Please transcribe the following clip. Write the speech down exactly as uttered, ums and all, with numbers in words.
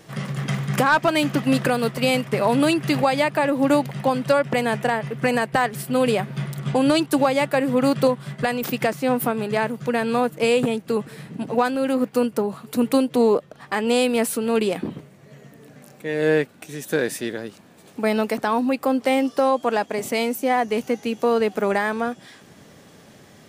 Gahaponentuk micronutriente, onuintu guayakar juru control prenatal, prenatal, snuria. Unuintu guayakar jurutu planificación familiar, pura no ella y tu guanuru tuntu, tuntu anemia, sunuria. ¿Qué quisiste decir ahí? Bueno, que estamos muy contentos por la presencia de este tipo de programa